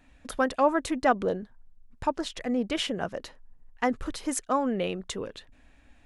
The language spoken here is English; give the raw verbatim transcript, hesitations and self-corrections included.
went over to Dublin, published an edition of it, and put his own name to it.